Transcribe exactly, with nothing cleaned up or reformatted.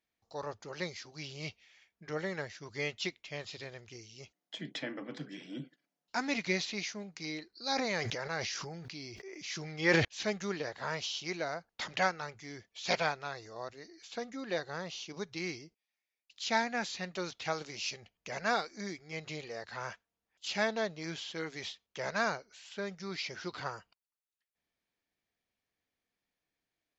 Koro drawling shugi, drawling na shugin chick ten sirenamgi. Chick ten babatugi. America shungi, Lariangana shungi, shungir, Sanjulagan shila, Tamtanangu, Satana yori, Sanjulagan shibudi, China Central Television, Gana u Nyandi Leka, China News Service, Gana Sanju Shashukan.